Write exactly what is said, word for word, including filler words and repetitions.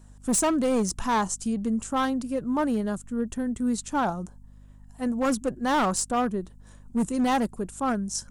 For some days past he had been trying to get money enough to return to his child, and was but now started, with inadequate funds.